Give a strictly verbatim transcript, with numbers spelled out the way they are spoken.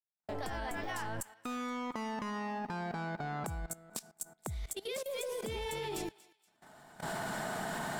Kala. You